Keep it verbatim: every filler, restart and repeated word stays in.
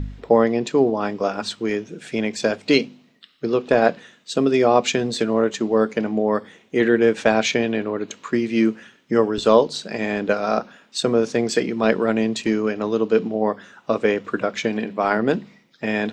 pouring into a wine glass with Phoenix F D. We looked at some of the options in order to work in a more iterative fashion in order to preview your results, and uh, some of the things that you might run into in a little bit more of a production environment. And